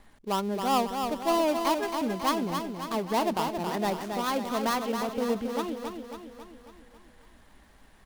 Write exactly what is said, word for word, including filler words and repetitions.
Long ago, before I had ever seen a diamond, I read about them and I tried to imagine what they would be like.